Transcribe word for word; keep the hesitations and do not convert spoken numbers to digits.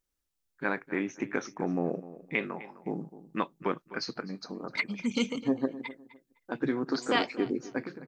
Características como enojo. No, bueno, eso también son atributos. ¿Atributos O te sea, refieres a qué?